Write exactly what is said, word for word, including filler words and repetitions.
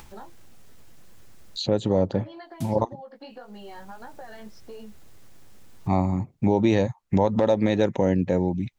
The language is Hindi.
है ना। सच बात है। कहीं ना कहीं और सपोर्ट की कमी है है ना पेरेंट्स की। हाँ हाँ, वो भी है। बहुत बड़ा मेजर पॉइंट है वो भी।